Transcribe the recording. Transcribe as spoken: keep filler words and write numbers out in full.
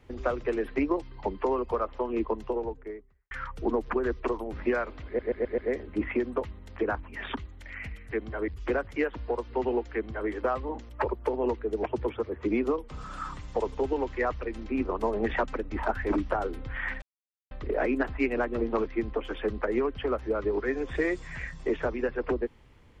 Tal que les digo, con todo el corazón y con todo lo que uno puede pronunciar, eh, eh, eh, diciendo gracias. Gracias por todo lo que me habéis dado, por todo lo que de vosotros he recibido, por todo lo que he aprendido, ¿no?, en ese aprendizaje vital. Eh, ahí nací en el año mil novecientos sesenta y ocho, en la ciudad de Ourense. Esa vida se puede